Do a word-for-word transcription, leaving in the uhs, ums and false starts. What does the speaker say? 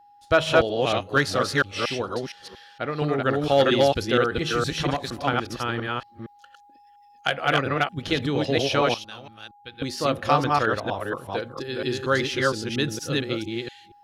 special uh, Grace Arts here short. I don't know what we're going to call these, but there are issues that come up from time to time. Yeah. I, I don't know. We can't do a whole show on them, but we still have commentary to offer. Is Grace here in the mid-snip